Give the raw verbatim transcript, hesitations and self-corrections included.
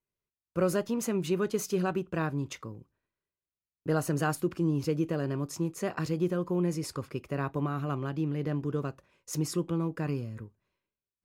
Prozatím jsem v životě stihla být právničkou. Byla jsem zástupkyní ředitele nemocnice a ředitelkou neziskovky, která pomáhala mladým lidem budovat smysluplnou kariéru.